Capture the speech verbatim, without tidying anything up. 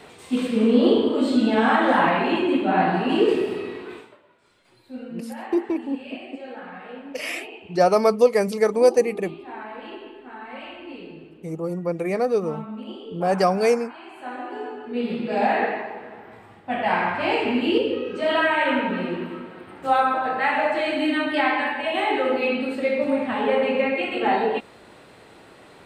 कितनी खुशियाँ लाई दिवाली, सुंदर दिए जलाएंगे, ज्यादा मत बोल, कैंसिल कर दूंगा तेरी ट्रिप। मिठाई खाएंगे, हीरोइन बन रही है ना जो तो, मैं जाऊंगा ही नहीं। संग मिलकर पटाखे भी जलाएंगे। तो आपको पता है बच्चे, इस दिन हम क्या करते हैं, लोग एक दूसरे को मिठाइयाँ दे करके दिवाली